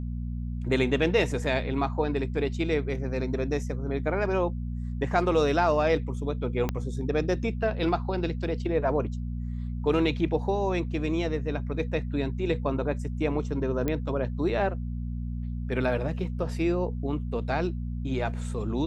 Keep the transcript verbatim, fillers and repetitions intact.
de la independencia. O sea, el más joven de la historia de Chile es desde la independencia José Miguel Carrera, pero dejándolo de lado a él, por supuesto, que era un proceso independentista, el más joven de la historia de Chile era Boric, con un equipo joven que venía desde las protestas estudiantiles, cuando acá existía mucho endeudamiento para estudiar. Pero la verdad es que esto ha sido un total y absoluto